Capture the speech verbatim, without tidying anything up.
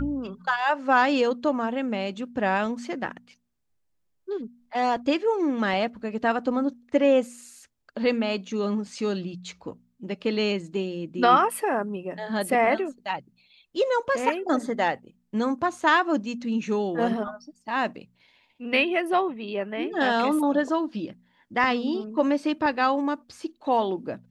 Hum, Lá vai eu tomar remédio para ansiedade. hum, Ah, teve uma época que eu estava tomando três remédio ansiolítico, daqueles de, de, Nossa, amiga, aham, de para sério? ansiedade. E não passava a Eita. ansiedade. Não passava o dito enjoa, não, Aham. você sabe? Nem resolvia, né, a Não, não questão. resolvia. Daí Uhum. comecei a pagar uma psicóloga.